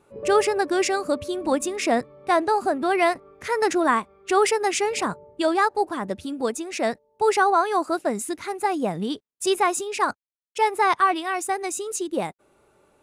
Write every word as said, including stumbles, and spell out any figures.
周深的歌声和拼搏精神感动很多人，看得出来，周深的身上有压不垮的拼搏精神，不少网友和粉丝看在眼里，记在心上，站在二零二三的新起点。